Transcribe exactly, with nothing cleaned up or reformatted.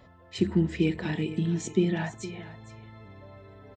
și cum fiecare inspirație